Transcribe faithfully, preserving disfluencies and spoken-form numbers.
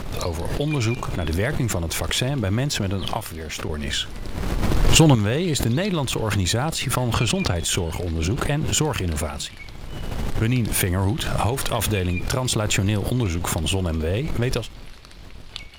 over onderzoek naar de werking van het vaccin bij mensen met een afweerstoornis. ZonMW is de Nederlandse organisatie van gezondheidszorgonderzoek en zorginnovatie. Renien Vingerhoed, hoofdafdeling translationeel onderzoek van ZonMW, weet als